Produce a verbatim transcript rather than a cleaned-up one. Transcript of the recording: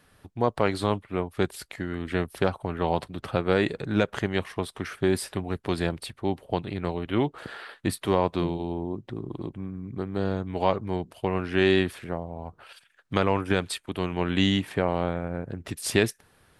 Moi, par exemple, en fait, ce que j'aime faire quand je rentre de travail, la première chose que je fais, c'est de me reposer un petit peu, prendre une heure ou deux, histoire de, de me, me, me ra- me prolonger, genre m'allonger un petit peu dans mon lit, faire euh, une petite sieste.